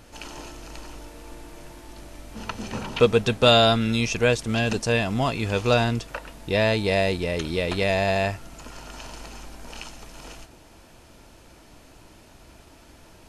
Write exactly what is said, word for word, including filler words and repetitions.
Ba-ba-da-bum, you should rest and meditate on what you have learned. Yeah, yeah, yeah, yeah, yeah.